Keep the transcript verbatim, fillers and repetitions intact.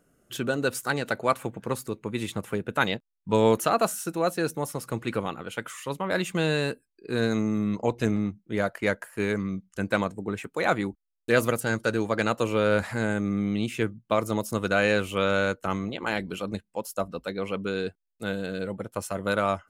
czy będę w stanie tak łatwo po prostu odpowiedzieć na twoje pytanie, bo cała ta sytuacja jest mocno skomplikowana. Wiesz, jak już rozmawialiśmy ym, o tym, jak, jak ym, ten temat w ogóle się pojawił, to ja zwracałem wtedy uwagę na to, że ym, mi się bardzo mocno wydaje, że tam nie ma jakby żadnych podstaw do tego, żeby y, Roberta Sarvera